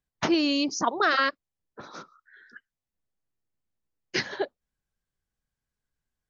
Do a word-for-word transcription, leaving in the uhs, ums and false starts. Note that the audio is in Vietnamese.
Thì sống mà.